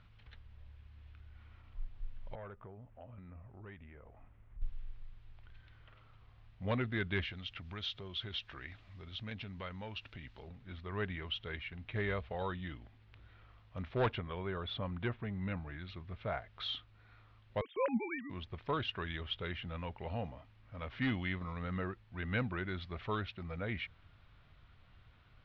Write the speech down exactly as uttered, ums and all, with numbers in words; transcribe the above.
Article on radio. One of the additions to Bristow's history that is mentioned by most people is the radio station K F R U. Unfortunately, there are some differing memories of the facts. While some believe it was the first radio station in Oklahoma, and a few even remember, remember it as the first in the nation.